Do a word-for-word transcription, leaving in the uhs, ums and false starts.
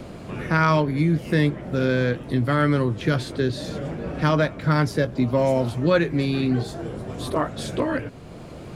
how you think the environmental justice, how that concept evolves, what it means. Start, start.